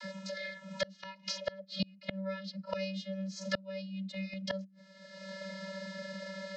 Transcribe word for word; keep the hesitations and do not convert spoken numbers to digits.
And the fact that you can write equations the way you do does